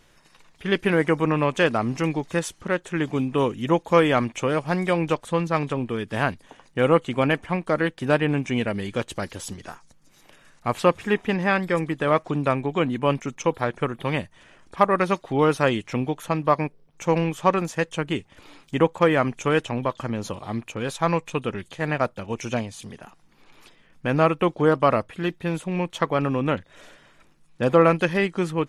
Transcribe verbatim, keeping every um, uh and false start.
필리핀 외교부는 어제 남중국해 스프래틀리 군도 이로커이 암초의 환경적 손상 정도에 대한 여러 기관의 평가를 기다리는 중이라며 이같이 밝혔습니다. 앞서 필리핀 해안경비대와 군 당국은 이번 주 초 발표를 통해 팔월에서 구월 사이 중국 선박 총 서른세 척이 이로커이 암초에 정박하면서 암초의 산호초들을 캐내갔다고 주장했습니다. 메나르도 구에바라 필리핀 송무차관은 오늘 네덜란드 헤이그